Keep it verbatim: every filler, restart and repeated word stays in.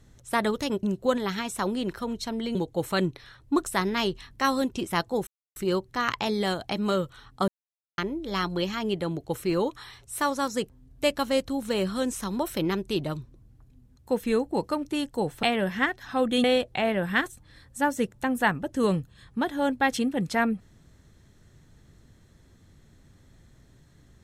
Giá đấu thầu bình quân là hai mươi sáu nghìn không trăm lẻ một cổ phần. Mức giá này cao hơn thị giá cổ phiếu ca lờ em ở án là mười hai nghìn đồng một cổ phiếu. Sau giao dịch, tê ca vê thu về hơn sáu mươi mốt phẩy năm tỷ đồng. Cổ phiếu của công ty cổ phần rờ hát Holding rờ hát giao dịch tăng giảm bất thường, mất hơn ba mươi chín phần trăm.